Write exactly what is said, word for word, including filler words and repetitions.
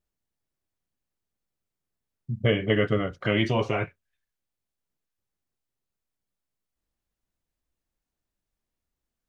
对，那个真的隔一座山。